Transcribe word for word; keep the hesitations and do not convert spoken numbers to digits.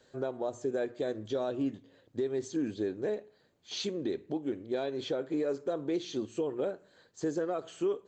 bahsederken cahil demesi üzerine şimdi bugün yani şarkıyı yazdıktan beş yıl sonra Sezen Aksu